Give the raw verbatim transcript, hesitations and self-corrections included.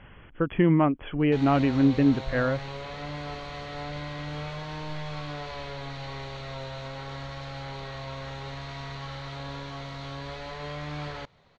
For two months we had not even been to Paris.